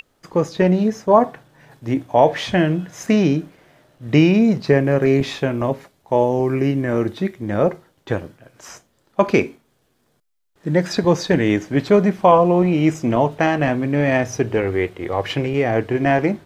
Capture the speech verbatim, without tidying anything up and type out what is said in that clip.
Question is what? The option C, degeneration of cholinergic nerve terminals. Okay. The next question is, which of the following is not an amino acid derivative? Option A, adrenaline.